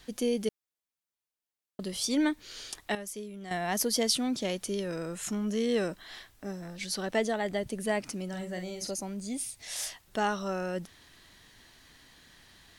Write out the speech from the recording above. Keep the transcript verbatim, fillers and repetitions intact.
C'était des de films. Euh, c'est une euh, association qui a été euh, fondée, euh, euh, je ne saurais pas dire la date exacte, mais dans les années soixante-dix, par... Euh,